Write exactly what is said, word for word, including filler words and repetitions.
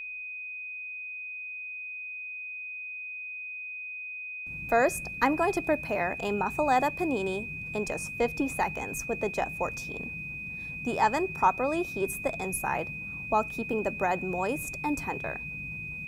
First, I'm going to prepare a muffaletta panini in just fifty seconds with the Jet fourteen. The oven properly heats the inside while keeping the bread moist and tender.